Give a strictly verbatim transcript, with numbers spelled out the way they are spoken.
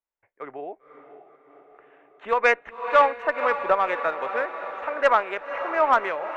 여기 뭐? 기업의 특정 책임을 부담하겠다는 것을 상대방에게 표명하며